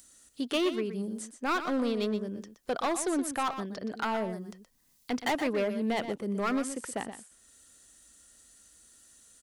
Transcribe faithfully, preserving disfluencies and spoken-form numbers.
He gave readings not only in England, but also in Scotland and Ireland, and everywhere he met with enormous success.